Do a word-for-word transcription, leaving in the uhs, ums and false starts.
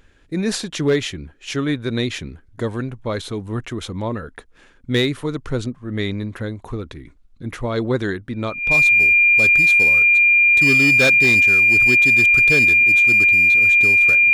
In this situation, surely the nation, governed by so virtuous a monarch, may for the present remain in tranquillity, and try whether it be not possible, by peaceful arts, to elude that danger with which it is pretended its liberties are still threatened.